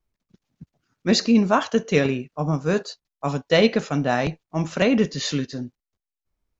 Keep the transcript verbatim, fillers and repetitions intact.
Miskien wachtet Tilly op in wurd of in teken fan dy om frede te sluten.